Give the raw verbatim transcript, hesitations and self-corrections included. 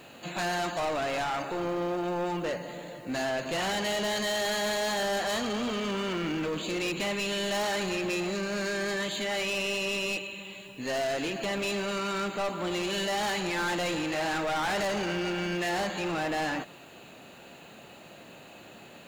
ويعقوب ما كان لنا أن نشرك بالله من شيء ذلك من فضل الله علينا وعلى الناس ولكن